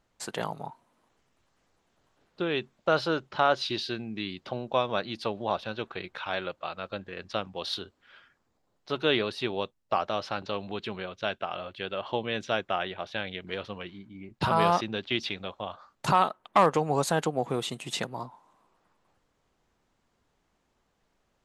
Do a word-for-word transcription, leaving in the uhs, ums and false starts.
是这样吗？对，但是它其实你通关完一周目好像就可以开了吧？那个连战模式，这个游戏我打到三周目就没有再打了，我觉得后面再打也好像也没有什么意义。它没有它新的剧情的话，它二周目和三周目会有新剧情吗？